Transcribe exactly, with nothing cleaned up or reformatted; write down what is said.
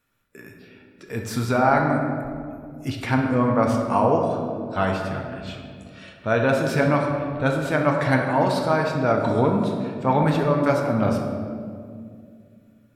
Äh, zu sagen, ich kann irgendwas auch, reicht ja nicht. Weil das ist ja noch, das ist ja noch kein ausreichender Grund, warum ich irgendwas anders